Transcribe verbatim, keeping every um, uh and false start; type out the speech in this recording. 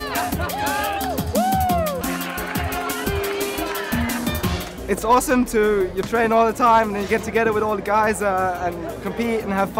It's awesome to you train all the time and then you get together with all the guys uh, and compete and have fun.